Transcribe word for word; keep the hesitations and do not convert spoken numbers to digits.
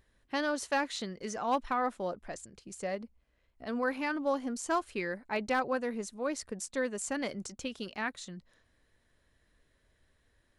Hanno's faction is all-powerful at present, he said, and were Hannibal himself here, I doubt whether his voice could stir the Senate into taking action.